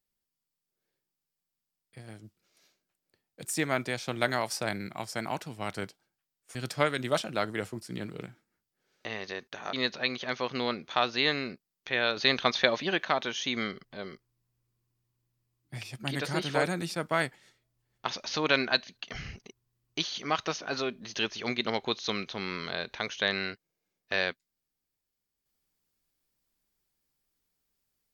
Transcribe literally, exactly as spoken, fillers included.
Ähm, als jemand, der schon lange auf sein auf sein Auto wartet. Wäre toll, wenn die Waschanlage wieder funktionieren würde. Äh, der darf Ihnen jetzt eigentlich einfach nur ein paar Seelen per Seelentransfer auf Ihre Karte schieben. Ähm, Ich habe meine geht das Karte nicht? Wollt, leider nicht dabei. ach so, dann als, ich mach das, also sie dreht sich um, geht nochmal kurz zum, zum äh, Tankstellen. Äh,